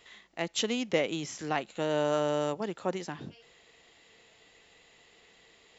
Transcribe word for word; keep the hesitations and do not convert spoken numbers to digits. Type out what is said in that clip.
actually there is like a what do you call this ah